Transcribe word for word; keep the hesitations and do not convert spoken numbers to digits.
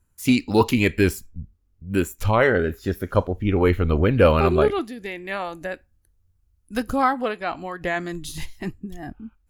seat looking at this this tire that's just a couple feet away from the window, and well, I'm like, little do they know that the car would have got more damage than them.